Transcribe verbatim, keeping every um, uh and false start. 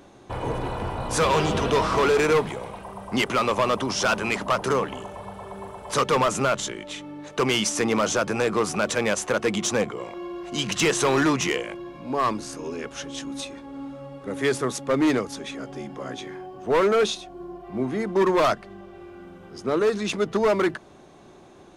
Co oni tu do cholery robią? Nie planowano tu żadnych patroli. Co to ma znaczyć? To miejsce nie ma żadnego znaczenia strategicznego. I gdzie są ludzie? Mam złe przeczucie. Profesor wspominał coś o tej bazie. Wolność? Mówi Burłak. Znaleźliśmy tu Ameryk...